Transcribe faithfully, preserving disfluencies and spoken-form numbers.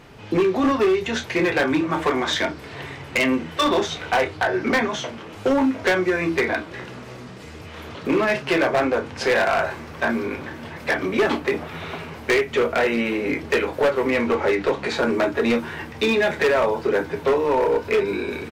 Ninguno de ellos tiene la misma formación. En todos hay al menos un cambio de integrante. No es que la banda sea tan cambiante. De hecho, hay de los cuatro miembros hay dos que se han mantenido inalterados durante todo el,